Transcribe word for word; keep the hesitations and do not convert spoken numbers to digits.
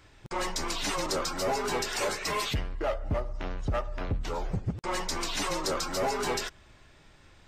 Got nothing to talk about.